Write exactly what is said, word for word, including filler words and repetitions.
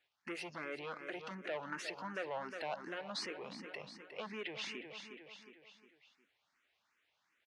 Desiderio ritentò una seconda volta l'anno seguente e vi riuscì.